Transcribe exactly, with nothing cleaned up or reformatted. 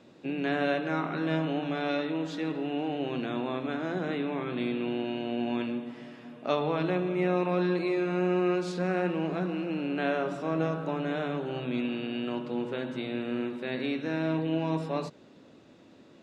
إنا نعلم ما يسرون وما يعلنون أولم ير الإنسان أنا خلقناه من نطفة فإذا هو خصيم